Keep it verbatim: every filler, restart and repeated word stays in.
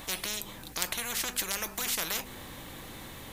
এটি আঠেরোশো চুরানব্বই সালে